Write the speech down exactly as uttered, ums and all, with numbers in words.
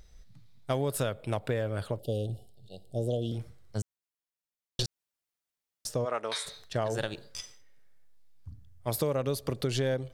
Na úvod se napijeme, chlapi. Na zdraví. Z toho radost. Čau. Na zdraví. Mám z toho radost, protože